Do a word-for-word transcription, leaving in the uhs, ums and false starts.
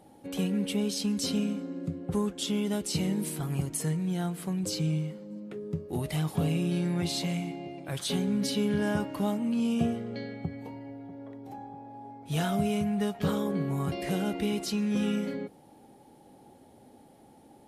天坠星起，不知道前方有怎样风景，舞台会因为谁而沉寂了光阴。耀眼的泡沫特别晶莹，